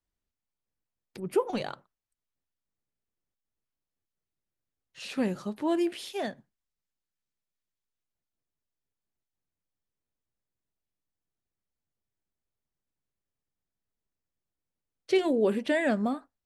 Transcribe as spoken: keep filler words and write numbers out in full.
不重要。水和玻璃片，这个我是真人吗？